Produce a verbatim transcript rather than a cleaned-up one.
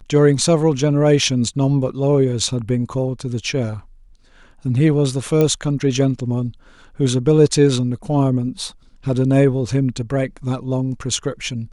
During several generations, none but lawyers had been called to the chair, and he was the first country gentleman whose abilities and acquirements had enabled him to break that long prescription